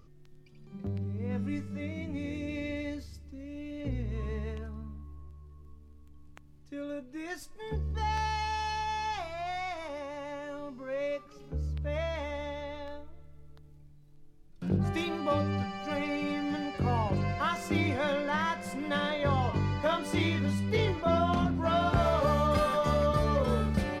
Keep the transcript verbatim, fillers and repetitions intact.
Everything is still till a distant bell breaks the spell. Steamboat the dreaming calls, I see her lights now, y'all come see the steamboat roll.